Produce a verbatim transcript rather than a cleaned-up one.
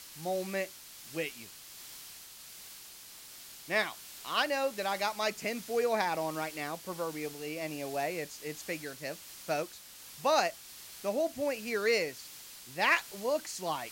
moment with you. Now, I know that I got my tinfoil hat on right now, proverbially anyway. It's, it's figurative, folks. But the whole point here is that looks like